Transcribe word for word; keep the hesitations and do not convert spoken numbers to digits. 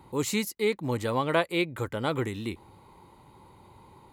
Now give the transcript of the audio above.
अशीच एक म्हज्या वांगडा एक घटना घडिल्ली.